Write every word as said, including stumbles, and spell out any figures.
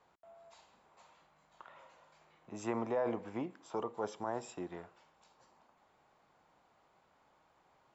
земля любви сорок восьмая серия